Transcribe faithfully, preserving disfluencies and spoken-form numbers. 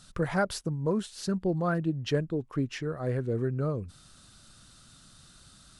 perhaps the most simple-minded, gentle creature I have ever known.